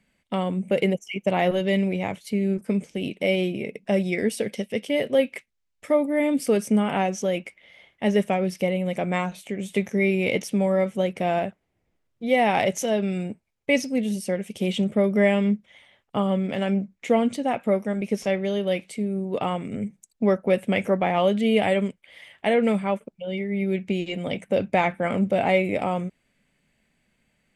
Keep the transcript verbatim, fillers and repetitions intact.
Um, but in the state that I live in, we have to complete a a year certificate like program, so it's not as like as if I was getting like a master's degree. It's more of like a yeah, it's um basically just a certification program. Um, and I'm drawn to that program because I really like to um work with microbiology. I don't I don't know how familiar you would be in like the background, but I um